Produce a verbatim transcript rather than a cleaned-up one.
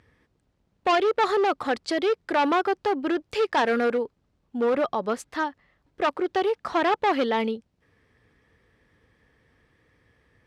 ପରିବହନ ଖର୍ଚ୍ଚରେ କ୍ରମାଗତ ବୃଦ୍ଧି କାରଣରୁ ମୋର ଅବସ୍ଥା ପ୍ରକୃତରେ ଖରାପ ହେଲାଣି।